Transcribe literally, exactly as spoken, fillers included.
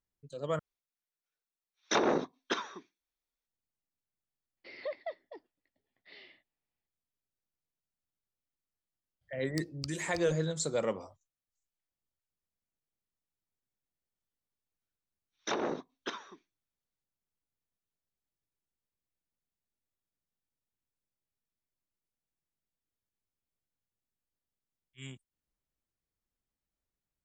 انت طبعا. يعني دي, دي الحاجه الوحيده اللي نفسي اجربها. مم.